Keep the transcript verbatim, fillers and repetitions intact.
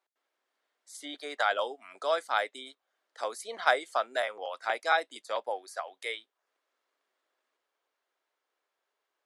司機大佬唔該快啲，頭先喺粉嶺和泰街跌咗部手機。